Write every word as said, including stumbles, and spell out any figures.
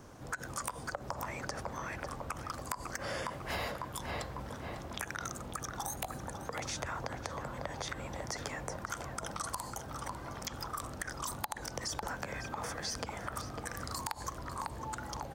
client of mine reached out and told me that she needed to get this plugin off her skin.